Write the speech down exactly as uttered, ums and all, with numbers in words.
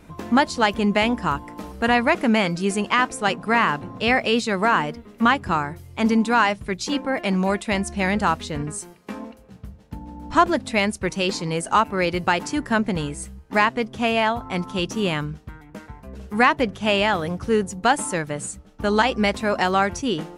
much like in Bangkok, but I recommend using apps like Grab, AirAsia Ride, MyCar, and InDrive for cheaper and more transparent options. Public transportation is operated by two companies, Rapid K L and K T M. Rapid K L includes bus service, the light metro L R T,